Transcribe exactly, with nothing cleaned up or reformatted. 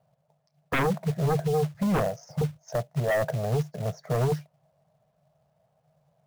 "Break it into little fears," said the alchemist in a strange